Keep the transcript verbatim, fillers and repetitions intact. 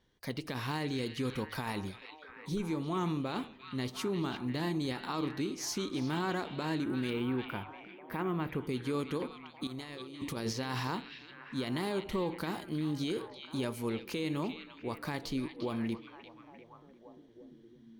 katika hali ya joto kali. Hivyo mwamba na chuma ndani ya ardhi si imara bali umeyeyuka, kama matope joto inayoitwa zaha yanayotoka nje ya volkano wakati wa mlipuko.